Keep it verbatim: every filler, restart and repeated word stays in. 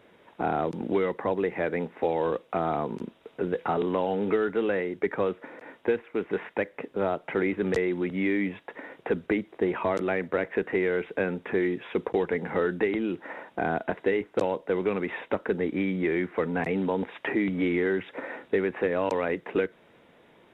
uh, we're probably heading for um, a longer delay, because this was the stick that Theresa May used to beat the hardline Brexiteers into supporting her deal. Uh, if they thought they were going to be stuck in the E U for nine months, two years, they would say, all right, look,